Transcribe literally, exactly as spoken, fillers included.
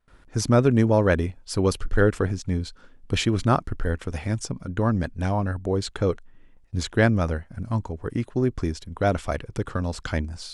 His mother knew already, so was prepared for his news, but she was not prepared for the handsome adornment now on her boy's coat, and his grandmother and uncle were equally pleased and gratified at the colonel's kindness.